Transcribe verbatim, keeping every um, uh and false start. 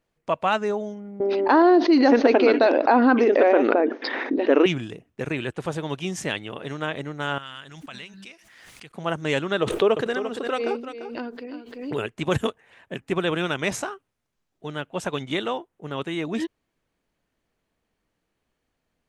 papá de un... Ah, sí, ya Vicente sé que... Fernández. Ajá, Vicente eh, Fernández. Exacto. Terrible, terrible. Esto fue hace como quince años, en una, en una, en un palenque, que es como las medialunas de los toros que tenemos nosotros acá. Okay, okay. Bueno, el tipo, el tipo le ponía una mesa, una cosa con hielo, una botella de whisky.